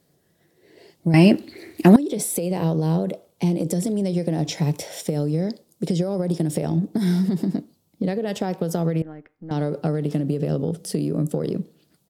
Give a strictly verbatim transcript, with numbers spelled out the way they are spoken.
right? I want you to say that out loud. And it doesn't mean that you're going to attract failure, because you're already going to fail. You're not going to attract what's already like not already going to be available to you and for you.